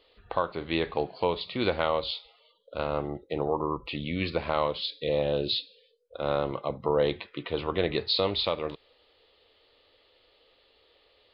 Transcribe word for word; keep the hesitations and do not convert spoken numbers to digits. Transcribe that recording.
park the vehicle close to the house um, in order to use the house as um, a break, because we're going to get some southern